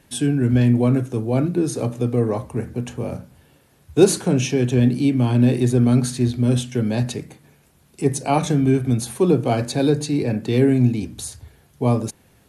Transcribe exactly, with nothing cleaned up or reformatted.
soon remain one of the wonders of the Baroque repertoire. This concerto in E minor is amongst his most dramatic, its outer movements full of vitality and daring leaps, while the